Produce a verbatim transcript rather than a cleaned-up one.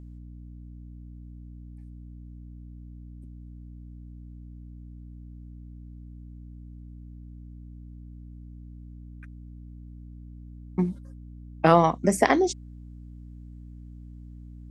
إمم. آه، بس أنا ش